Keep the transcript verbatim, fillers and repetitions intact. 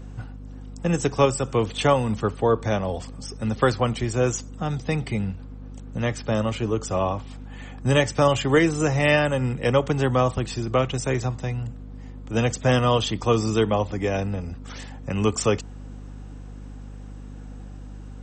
Then it's a close-up of Choan for four panels. In the first one she says, I'm thinking. The next panel she looks off. In the next panel she raises a hand and, and opens her mouth like she's about to say something. But the next panel she closes her mouth again and, and looks like